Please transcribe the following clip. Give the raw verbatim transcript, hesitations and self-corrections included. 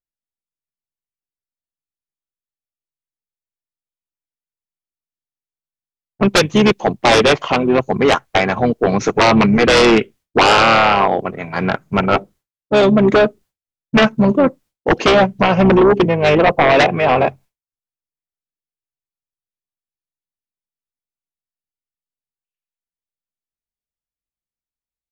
มันเป็นที่ที่ผมไปได้ครั้งเดียวแล้วผมไม่อยากไปนะฮ่องกงรู้สึกว่ามันไม่ได้ว้าวมันอย่างนั้นอ่ะมันก็เออมันก็นะมันก็โอเคอะมาให้มันรู้ว่าเป็นยังไงแล้วก็พอแล้วไม่เอาแล้ว